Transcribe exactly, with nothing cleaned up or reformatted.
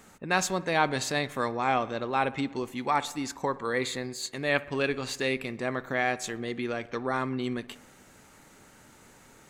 And that's one thing I've been saying for a while, that a lot of people, if you watch these corporations and they have political stake in Democrats or maybe like the Romney, Mc-